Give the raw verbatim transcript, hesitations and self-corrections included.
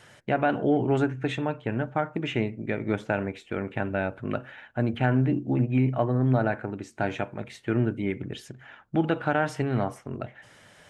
Ya ben o rozeti taşımak yerine farklı bir şey gö- göstermek istiyorum kendi hayatımda. Hani kendi ilgi alanımla alakalı bir staj yapmak istiyorum da diyebilirsin. Burada karar senin aslında.